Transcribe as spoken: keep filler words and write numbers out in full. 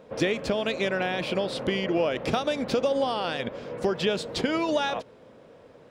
Daytona International Speedway coming to the line for just two laps.